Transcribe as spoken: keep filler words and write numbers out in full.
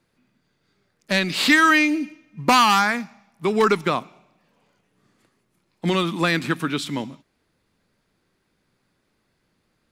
and hearing by the word of God. I'm going to land here for just a moment.